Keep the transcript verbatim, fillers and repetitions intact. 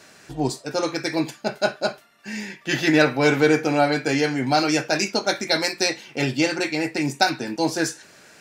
Boost. Esto es lo que te contaba. Qué genial poder ver esto nuevamente ahí en mis manos. Ya está listo prácticamente el jailbreak en este instante. Entonces,